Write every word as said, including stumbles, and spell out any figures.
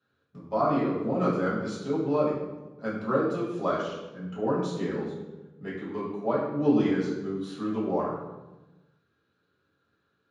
The body of one of them is still bloody, and threads of flesh and torn scales make it look quite woolly as it moves through the water.